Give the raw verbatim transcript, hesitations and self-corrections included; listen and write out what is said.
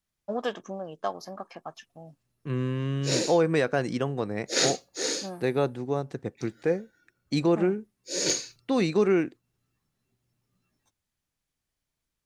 경우들도 분명히 있다고 생각해가지고. 음, 어, 그러면 약간 이런 거네. 어, 응, 내가 누구한테 베풀 때 응. 이거를 또 이거를